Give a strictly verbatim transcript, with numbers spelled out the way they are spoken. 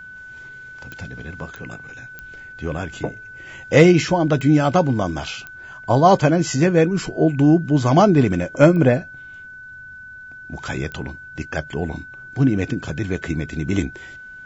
Tabii talebeleri bakıyorlar böyle. Diyorlar ki, ey şu anda dünyada bulunanlar, Allah-u Teala'nın size vermiş olduğu bu zaman dilimine, ömre mukayyet olun, dikkatli olun. Bu nimetin kadir ve kıymetini bilin.